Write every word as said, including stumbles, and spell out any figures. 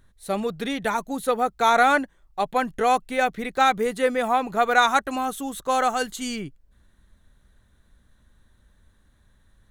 समुद्री डाकूसभक कारण अपन ट्रककेँ अफ्रीका भेजयमे हम घबराहट महसूस कऽ रहल छी।